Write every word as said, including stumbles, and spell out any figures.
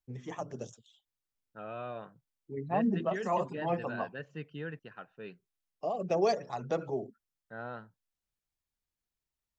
ان في حد داخل اه، ده ويهندل بقى اسرع السكيورتي وقت ان هو بجد بقى، يطلعه. ده السكيورتي حرفيا. اه، ده واقف على الباب جوه. اه.